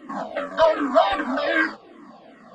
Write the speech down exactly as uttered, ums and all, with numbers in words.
Don't run me!